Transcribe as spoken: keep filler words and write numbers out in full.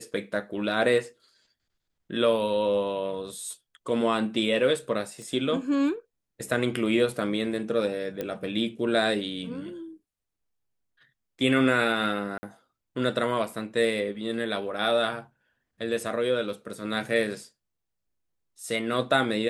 espectaculares, los como antihéroes, por así decirlo, Ujú. están incluidos también dentro de, de la película y Mm. tiene una, una trama bastante bien elaborada. El desarrollo de los personajes se nota a medida